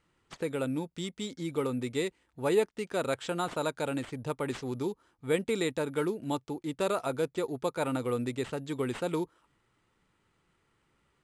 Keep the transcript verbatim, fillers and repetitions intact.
ವ್ಯವಸ್ಥೆಗಳನ್ನು ಪಿಪಿಇಗಳೊಂದಿಗೆ ವೈಯಕ್ತಿಕ ರಕ್ಷಣಾ ಸಲಕರಣೆ ಸಿದ್ಧಪಡಿಸುವುದು, ವೆಂಟಿಲೇಟರ್ಗಳು ಮತ್ತು ಇತರ ಅಗತ್ಯ ಉಪಕರಣಗಳೊಂದಿಗೆ ಸಜ್ಜುಗೊಳಿಸಲು